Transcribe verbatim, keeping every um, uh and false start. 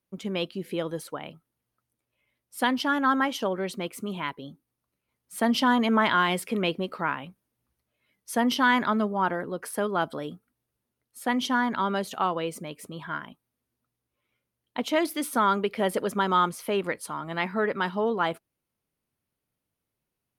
to make you feel this way. Sunshine on my shoulders makes me happy. Sunshine in my eyes can make me cry. Sunshine on the water looks so lovely. Sunshine almost always makes me high. I chose this song because it was my mom's favorite song, and I heard it my whole life